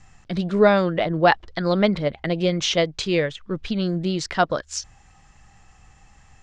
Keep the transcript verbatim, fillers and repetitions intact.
And he groaned and wept and lamented and again shed tears, repeating these couplets.